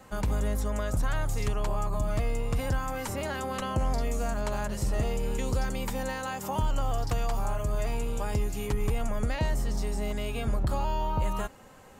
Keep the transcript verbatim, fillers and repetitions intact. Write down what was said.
I put in too much time for you to walk away. It always seems like when I'm wrong, you got a lot to say. You got me feeling like fall off, throw your heart away. Why you keep reading my messages and they get my call? If that